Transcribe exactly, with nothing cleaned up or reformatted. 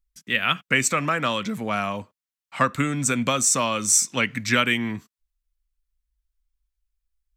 Yeah. Based on my knowledge of WoW, harpoons and buzzsaws, like, jutting